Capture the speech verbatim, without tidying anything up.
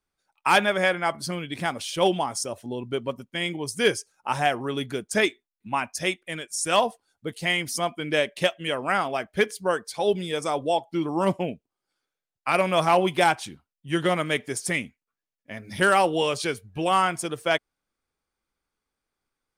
I never had an opportunity to kind of show myself a little bit. But the thing was this, I had really good tape. My tape in itself became something that kept me around. Like Pittsburgh told me as I walked through the room, I don't know how we got you. You're going to make this team. And here I was just blind to the fact